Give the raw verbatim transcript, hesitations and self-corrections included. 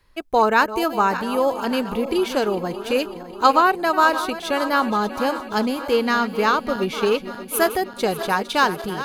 પૌરાત્યવાદીઓ અને બ્રિટિશરો વચ્ચે અવારનવાર શિક્ષણના માધ્યમ અને તેના વ્યાપ વિશે સતત ચર્ચા ચાલતી.